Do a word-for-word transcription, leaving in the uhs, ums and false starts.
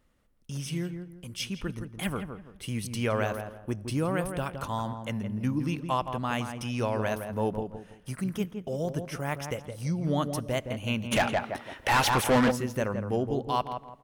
Easier and cheaper than ever to use D R F with D R F dot com and the newly optimized D R F Mobile. You can get all the tracks that you want to bet and handicap. Past performances that are mobile opt